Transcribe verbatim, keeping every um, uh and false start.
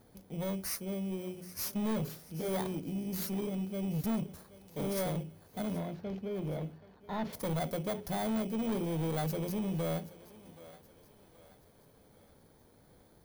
like slow, smooth, very yeah. easy and very deep. It's, yeah. uh, I don't know, I felt very good. After that, at that time, I didn't really realize I was in the